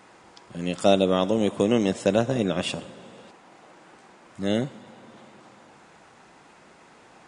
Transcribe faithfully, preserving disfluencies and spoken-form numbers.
يعني قال بعضهم يكونون من ثلاثة إلى عشر.